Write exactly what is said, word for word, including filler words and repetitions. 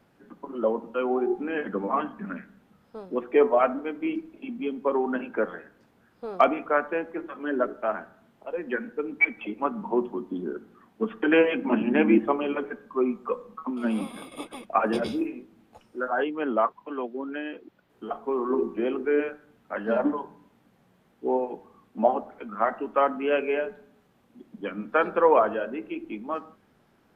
लौट गए, वो इतने एडवांस्ड हैं, उसके बाद में भी ईवीएम पर वो नहीं कर रहे। अभी कहते हैं कि समय लगता है, अरे जनतंत्र की कीमत बहुत होती है, उसके लिए एक महीने भी समय लगे कोई कम नहीं है। आजादी लड़ाई में लाखों लोगों ने, लाखों लोग जेल गए, हजारों वो मौत के घाट उतार दिया गया। जनतंत्र और आजादी की कीमत